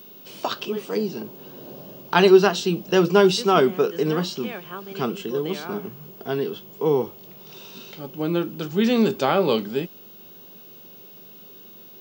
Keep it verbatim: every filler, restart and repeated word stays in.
fucking freezing. And it was actually, there was no snow, but in the rest of the country there was snow. And it was, oh. God, when they're, they're reading the dialogue, they...